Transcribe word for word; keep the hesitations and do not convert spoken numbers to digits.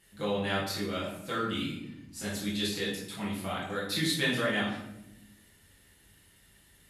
Goal now to uh, thirty, since we just hit twenty-five. We're at two spins right now.